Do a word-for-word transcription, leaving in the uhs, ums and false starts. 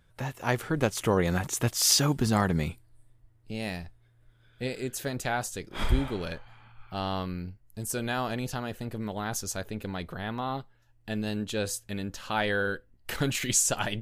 That I've heard that story, and that's that's so bizarre to me. Yeah, it, it's fantastic. Google it. Um, and so now anytime I think of molasses, I think of my grandma, and then just an entire countryside